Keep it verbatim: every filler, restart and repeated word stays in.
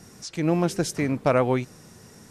Σκηνούμαστε στην παραγωγή